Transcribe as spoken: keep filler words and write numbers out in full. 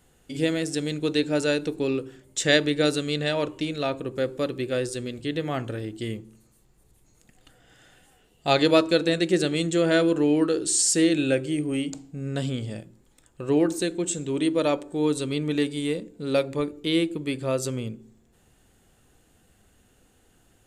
बीघे में इस ज़मीन को देखा जाए तो कुल छः बीघा ज़मीन है और तीन लाख रुपए पर बीघा इस ज़मीन की डिमांड रहेगी। आगे बात करते हैं। देखिए ज़मीन जो है वो रोड से लगी हुई नहीं है, रोड से कुछ दूरी पर आपको ज़मीन मिलेगी। ये लगभग एक बीघा ज़मीन